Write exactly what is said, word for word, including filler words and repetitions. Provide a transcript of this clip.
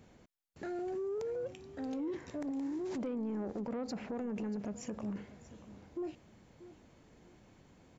Дэниэл, угроза формы для мотоцикла.